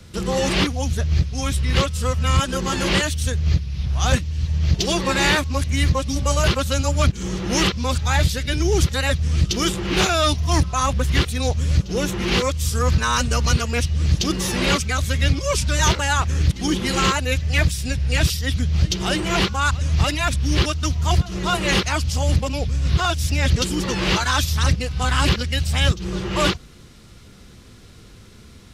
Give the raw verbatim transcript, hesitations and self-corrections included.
The old wolves that always be not served now, no one no action. Right? What would I have must give us two believers in the wood? What must I second news to that? Was no good about the skills, you know. Was be not served now, no one no mess. Good sales got second news to out there. Who's the line? It never snip, yes, it's good. I never buy, I never do what to come. I never ask souls, but no. I snatch the system, but I shot it, but I look at hell.